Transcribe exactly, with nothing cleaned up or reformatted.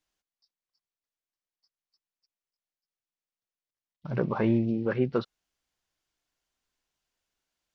अरे भाई वही तो।